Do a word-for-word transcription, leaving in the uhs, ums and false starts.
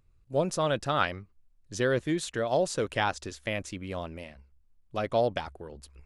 Once on a time, Zarathustra also cast his fancy beyond man, like all backworldsmen.